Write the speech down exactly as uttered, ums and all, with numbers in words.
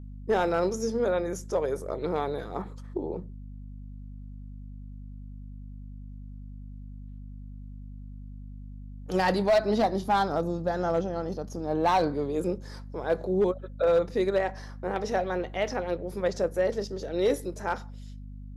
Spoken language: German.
Ja, dann muss ich mir dann die Storys anhören, ja. Puh. Ja, die wollten mich halt nicht fahren, also wären da wahrscheinlich auch nicht dazu in der Lage gewesen, vom Alkoholpegel her. Und dann habe ich halt meine Eltern angerufen, weil ich tatsächlich mich am nächsten Tag